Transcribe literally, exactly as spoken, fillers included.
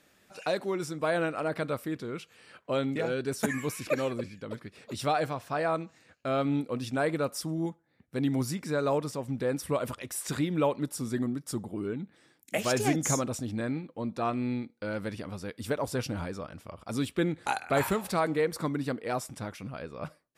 Alkohol ist in Bayern ein anerkannter Fetisch und ja. äh, deswegen wusste ich genau, dass ich nicht damit kriege. Ich war einfach feiern ähm, und ich neige dazu, wenn die Musik sehr laut ist auf dem Dancefloor, einfach extrem laut mitzusingen und mitzugrölen. Echt Weil jetzt? Singen kann man das nicht nennen und dann äh, werde ich einfach sehr, ich werde auch sehr schnell heiser einfach. Also ich bin, ah. bei fünf Tagen Gamescom bin ich am ersten Tag schon heiser.